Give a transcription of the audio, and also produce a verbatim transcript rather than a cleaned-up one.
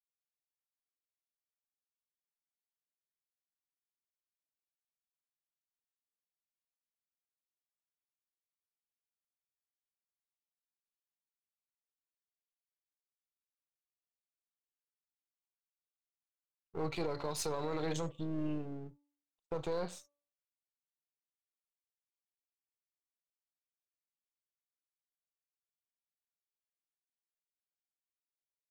Ok, d'accord, c'est vraiment une région qui t'intéresse?